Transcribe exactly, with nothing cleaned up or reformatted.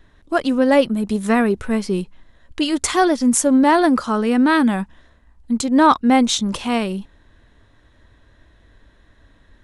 What you relate may be very pretty, but you tell it in so melancholy a manner, and do not mention Kay.